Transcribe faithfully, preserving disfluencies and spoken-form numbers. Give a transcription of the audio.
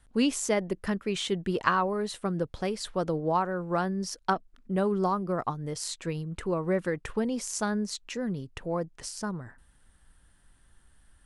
We said the country should be ours from the place where the water runs up no longer on this stream to a river twenty suns' journey toward the summer.